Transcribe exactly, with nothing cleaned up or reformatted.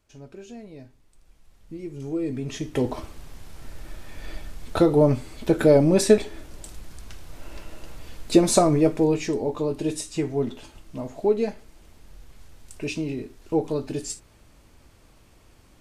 Напряжение и вдвое меньший ток. Как вам такая мысль? Тем самым я получу около тридцати вольт на входе, точнее около тридцати.